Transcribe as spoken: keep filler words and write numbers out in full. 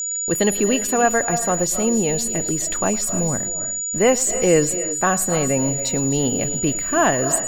Within a few weeks, however, I saw the same use at least twice more. This is fascinating to me because